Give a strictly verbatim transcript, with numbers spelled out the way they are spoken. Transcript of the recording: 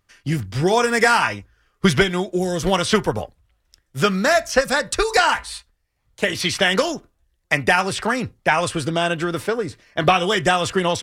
You've brought in a guy who's been or has won a Super Bowl. The Mets have had two guys, Casey Stengel and Dallas Green. Dallas was the manager of the Phillies. And by the way, Dallas Green also